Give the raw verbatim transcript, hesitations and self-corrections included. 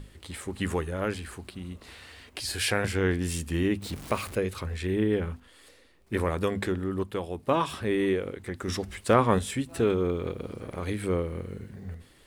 qu'il faut qu'ils voyagent, il faut qu'ils, qu'ils se changent les idées, qu'ils partent à l'étranger. Et voilà, donc l'auteur repart et quelques jours plus tard, ensuite, euh, arrive euh,